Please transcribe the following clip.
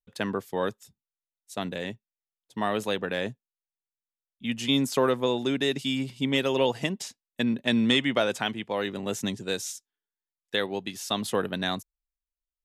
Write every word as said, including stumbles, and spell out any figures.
September fourth, Sunday. Tomorrow is Labor Day. Eugene sort of alluded, he he made a little hint, and, and maybe by the time people are even listening to this, there will be some sort of announcement.